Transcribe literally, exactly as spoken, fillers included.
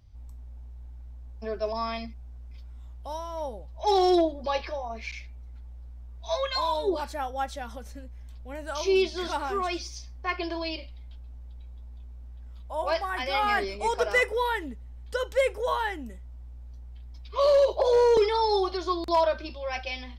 Under the line. Oh! Oh my gosh! Oh no! Oh, watch out! Watch out! One of the oh Jesus gosh. Christ! Back in the lead. Oh what? my I God! You. You oh, the big out. one! The big one! Oh no! There's a lot of people wrecking.